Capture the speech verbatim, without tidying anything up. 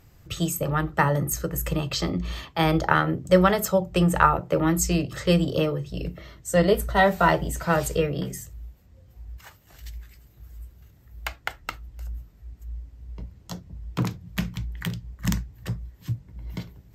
peace, they want balance for this connection, and um, they want to talk things out. They want to clear the air with you. So let's clarify these cards, Aries.